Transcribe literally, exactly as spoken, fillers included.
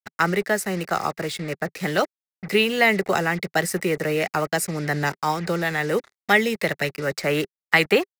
America సైనిక operation నేపథ్యంలో గ్రీన్లాండ్‌కు అలాంటి పరిస్థితి ఎదురయ్యే అవకాశం ఉందన్న ఆందోళనలు మళ్లీ తెరపైకి వచ్చాయి. అయితే